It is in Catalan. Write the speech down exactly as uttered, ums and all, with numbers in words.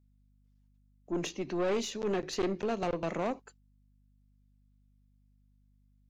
Constitueix un exemple del barroc?